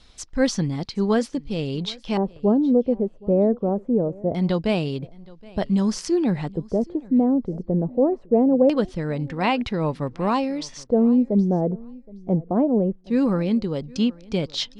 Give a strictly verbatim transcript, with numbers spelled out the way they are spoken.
Personette, who was the page, cast one look at his fair Graciosa and obeyed. But no sooner had the Duchess mounted than the horse ran away with her and dragged her over briars, stones, and mud, and finally threw her into a deep ditch.